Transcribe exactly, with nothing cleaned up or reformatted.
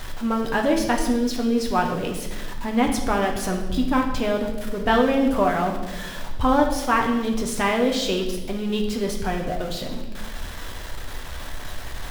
Among other specimens from these waterways, our nets brought up some peacock-tailed rebellion coral, polyps flattened into stylish shapes and unique to this part of the ocean.